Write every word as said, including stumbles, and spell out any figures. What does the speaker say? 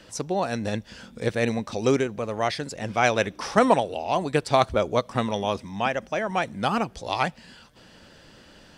And then if anyone colluded with the Russians and violated criminal law, we could talk about what criminal laws might apply or might not apply.